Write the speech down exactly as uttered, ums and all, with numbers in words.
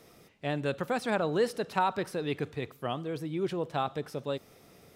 And the professor had a list of topics that we could pick from. There's the usual topics of like